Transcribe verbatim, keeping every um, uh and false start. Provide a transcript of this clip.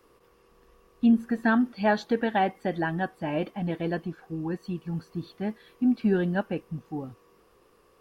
Insgesamt herrschte bereits seit langer Zeit eine relativ hohe Siedlungsdichte im Thüringer Becken vor.